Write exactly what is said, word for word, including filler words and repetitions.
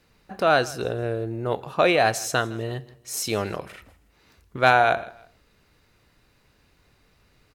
تا از نوع‌های از سم سیانور و